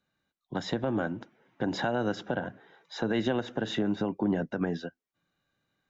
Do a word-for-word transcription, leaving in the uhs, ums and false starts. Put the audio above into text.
La seva amant, cansada d'esperar, cedeix a les pressions del cunyat de mesa.